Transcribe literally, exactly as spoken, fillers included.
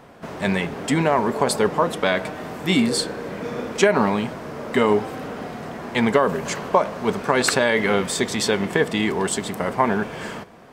and they do not request their parts back, these generally go in the garbage. But with a price tag of sixty-seven fifty or sixty-five hundred,